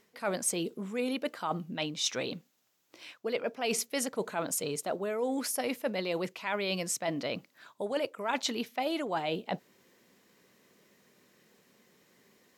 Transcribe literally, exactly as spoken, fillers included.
currency really become mainstream? Will it replace physical currencies that we're all so familiar with carrying and spending? Or will it gradually fade away and